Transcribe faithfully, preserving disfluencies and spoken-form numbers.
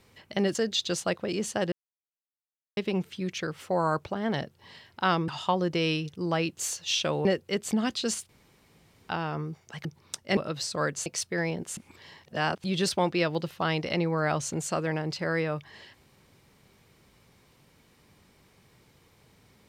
And it's, it's just like what you said, a thriving future for our planet. Um, holiday lights show. It, it's not just um, like an of sorts experience that you just won't be able to find anywhere else in Southern Ontario.